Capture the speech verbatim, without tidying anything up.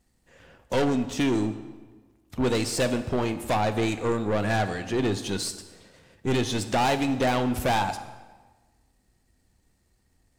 oh and two with a seven point five eight earned run average. It is just, it is just diving down fast.